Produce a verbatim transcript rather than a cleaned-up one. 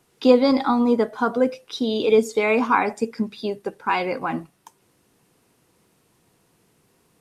Given only the public key, it is very hard to compute the private one.